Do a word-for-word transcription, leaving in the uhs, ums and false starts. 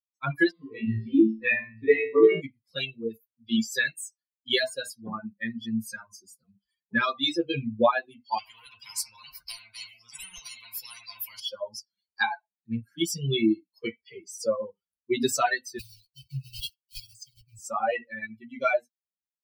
I'm Chris from Engine Teams, and today we're going to be playing with the Sense E S S one engine sound system. Now, these have been widely popular in the past month, and they've literally been flying off our shelves at an increasingly quick pace. So we decided to inside and give you guys